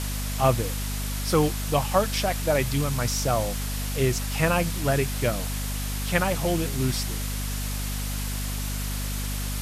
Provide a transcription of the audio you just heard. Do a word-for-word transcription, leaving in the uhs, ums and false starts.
of it. So the heart check that I do on myself is, can I let it go? Can I hold it loosely?